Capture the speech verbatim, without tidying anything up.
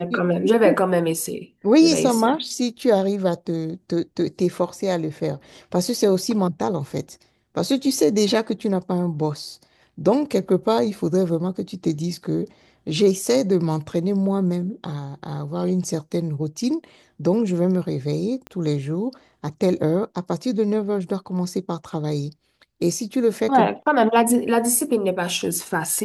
quand même, je vais quand même essayer. Je Oui, vais ça essayer. marche si tu arrives à te, te- te- t'efforcer à le faire. Parce que c'est aussi mental, en fait. Parce que tu sais déjà que tu n'as pas un boss. Donc, quelque part, il faudrait vraiment que tu te dises que j'essaie de m'entraîner moi-même à, à avoir une certaine routine. Donc, je vais me réveiller tous les jours à telle heure. À partir de neuf heures, je dois commencer par travailler. Et si tu le fais comme... Ouais, quand même, la, di- la discipline n'est pas chose facile.